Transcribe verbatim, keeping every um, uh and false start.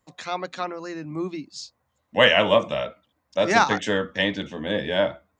Comic-Con related movies. Wait, I love that. That's yeah. a picture painted for me. Yeah.